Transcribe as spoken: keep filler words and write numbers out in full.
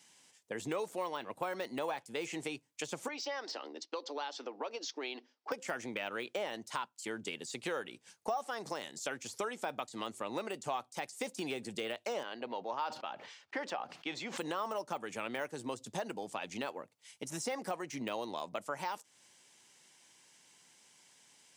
There's no foreign line requirement, no activation fee, just a free Samsung that's built to last with a rugged screen, quick charging battery, and top-tier data security. Qualifying plans start at just thirty-five bucks a month for unlimited talk, text, fifteen gigs of data, and a mobile hotspot. Pure Talk gives you phenomenal coverage on America's most dependable five G network. It's the same coverage you know and love, but for half...